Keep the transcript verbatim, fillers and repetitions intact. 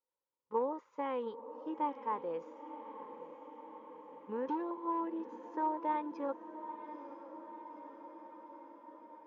防災日高です。無料法律相談所